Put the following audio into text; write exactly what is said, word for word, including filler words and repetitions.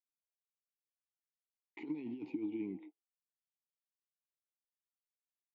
Can I get you a drink?